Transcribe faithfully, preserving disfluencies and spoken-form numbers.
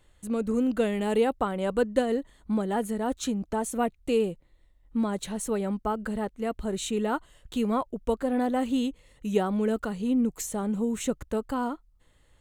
मधून गळणाऱ्या पाण्याबद्दल मला जरा चिंताच वाटतेय. माझ्या स्वयंपाकघरातल्या फरशीला किंवा उपकरणालाही यामुळं काही नुकसान होऊ शकतं का?